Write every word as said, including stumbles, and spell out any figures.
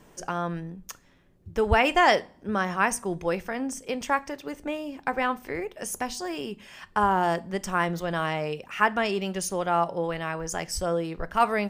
Um, the way that my high school boyfriends interacted with me around food, especially uh, the times when I had my eating disorder or when I was like slowly recovering